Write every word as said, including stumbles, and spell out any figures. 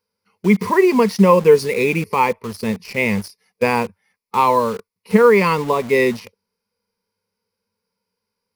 we pretty much know there's an eighty-five percent chance that our carry-on luggage